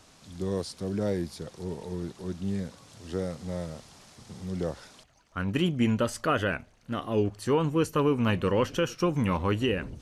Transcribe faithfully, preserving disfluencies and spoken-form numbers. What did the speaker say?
доставляються одні вже на нулях. Андрій Біндас каже, на аукціон виставив найдорожче, що в нього є.